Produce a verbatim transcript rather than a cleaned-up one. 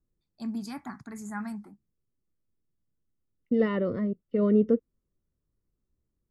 En Villeta, precisamente. Claro, ay, qué bonito